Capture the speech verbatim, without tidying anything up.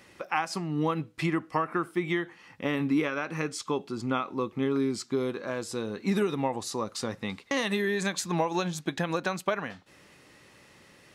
Asim one Peter Parker figure, and yeah, that head sculpt does not look nearly as good as uh, either of the Marvel Selects, I think. And here he is next to the Marvel Legends Big Time Letdown Spider-Man.